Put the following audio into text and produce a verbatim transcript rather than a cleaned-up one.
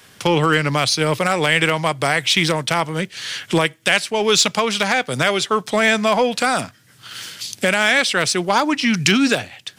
pull her into myself, and I landed on my back. She's on top of me. Like, that's what was supposed to happen. That was her plan the whole time. And I asked her, I said, why would you do that?